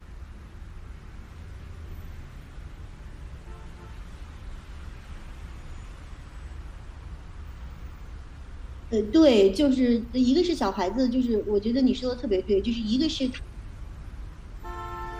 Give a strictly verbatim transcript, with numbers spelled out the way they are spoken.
呃，对，就是一个是小孩子，就是我觉得你说的特别对，就是一个是